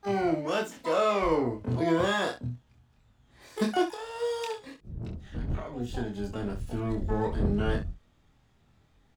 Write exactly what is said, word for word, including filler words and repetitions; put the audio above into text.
Boom, let's go. Look at that. I probably should have just done a through bolt and nut.